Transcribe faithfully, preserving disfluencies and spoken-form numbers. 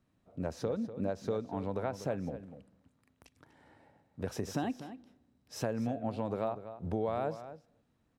Naasson, Naasson engendra Salmon. Verset cinq, Salmon engendra Boaz,